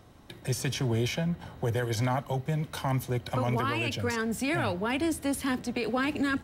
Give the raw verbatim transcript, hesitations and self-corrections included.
a situation where there is not open conflict but among the religions. But why at ground zero? Yeah. Why does this have to be, why not